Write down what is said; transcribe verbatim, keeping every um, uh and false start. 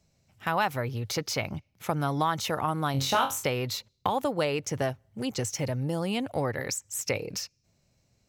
However you cha-ching, from the launch your online shop stage, all the way to the we just hit a million orders stage.